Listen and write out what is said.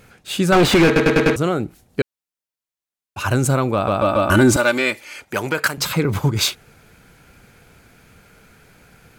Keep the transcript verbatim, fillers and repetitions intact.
시상식에서는 바른 사람과 아는 사람의 명백한 차이를 보고 계십니다.